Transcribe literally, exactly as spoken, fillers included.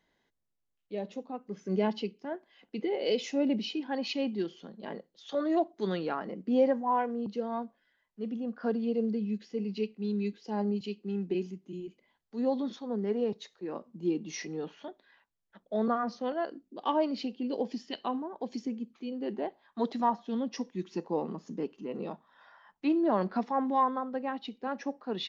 Ya çok haklısın gerçekten. Bir de e, şöyle bir şey hani şey diyorsun yani sonu yok bunun yani. Bir yere varmayacağım. Ne bileyim kariyerimde yükselecek miyim, yükselmeyecek miyim belli değil. Bu yolun sonu nereye çıkıyor diye düşünüyorsun. Ondan sonra aynı şekilde ofise ama ofise gittiğinde de motivasyonun çok yüksek olması bekleniyor. Bilmiyorum kafam bu anlamda gerçekten çok karışık.